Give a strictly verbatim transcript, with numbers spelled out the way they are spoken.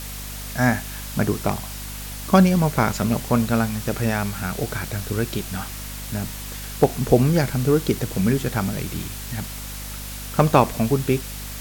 อ่ามาดูต่อข้อนี้เอามาฝากสำหรับคนกำลังจะพยายามหาโอกาสทางธุรกิจเนาะนะครับผมอยากทำธุรกิจแต่ผมไม่รู้จะทำอะไรดีนะครับคำตอบของคุณปิ๊ก